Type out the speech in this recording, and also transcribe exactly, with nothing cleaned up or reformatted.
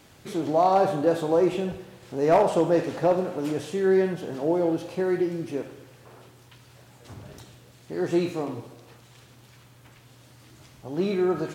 This is lies and desolation. And they also make a covenant with the Assyrians, and oil is carried to Egypt. Here's Ephraim, a leader of the